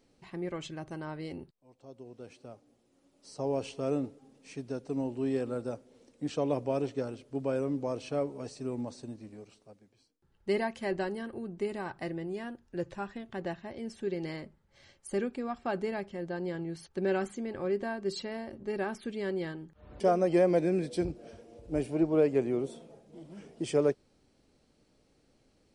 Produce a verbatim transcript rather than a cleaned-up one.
Orta Doğu'da savaşların, şiddetin olduğu yerlerde inşallah barış gelir. Bu bayramın barışa vesile olmasını diliyoruz tabii biz. Dera Keldanyan û Dera Ermeniyan li taxên qedexe ên Sûrîne. Serokê Vakfa Dera Keldanyan Yusuf di merasimên orê de diçe Dera Suryaniyan. Şu anda gelemediğimiz için mecburi buraya geliyoruz. İnşallah